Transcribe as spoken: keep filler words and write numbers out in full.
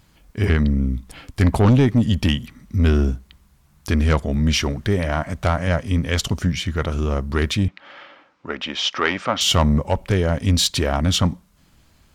Øhm, den grundlæggende idé med den her rummission, det er, at der er en astrofysiker, der hedder Reggie, Reggie Strafer, som opdager en stjerne, som